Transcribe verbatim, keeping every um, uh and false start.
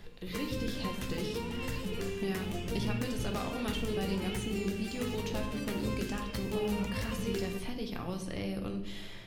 Richtig heftig. Ja, ich habe mir das aber auch immer schon bei den ganzen Videobotschaften von ihm gedacht, so, oh krass, sieht der fertig aus, ey. Und